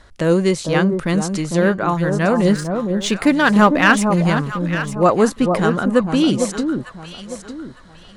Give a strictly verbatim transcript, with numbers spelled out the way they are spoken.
Though this young prince deserved all her notice, she could not help asking him what was become of the beast.